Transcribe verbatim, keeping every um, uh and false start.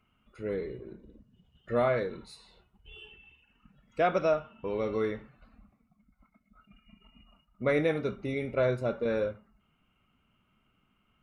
Trail trials, क्या पता होगा कोई। महीने में तो तीन ट्रायल्स आते हैं।